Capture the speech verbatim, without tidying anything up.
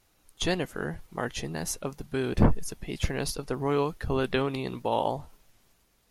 Jennifer, Marchioness of the Bute, is a patroness of the Royal Caledonian Ball.